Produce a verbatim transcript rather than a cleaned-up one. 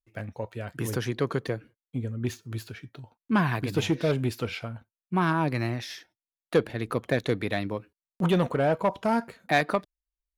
éppen kapják. Biztosító hogy... kötél? Igen, a bizt- biztosító. Mágnes. Biztosítás, biztosság. Mágnes. Több helikopter, több irányból. Ugyanakkor elkapták. Elkapták.